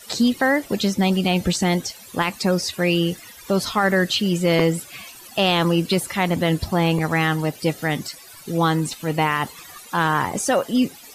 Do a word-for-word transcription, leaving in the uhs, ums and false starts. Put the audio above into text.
kefir, which is ninety-nine percent lactose-free, those harder cheeses. And we've just kind of been playing around with different ones for that. Uh, so you,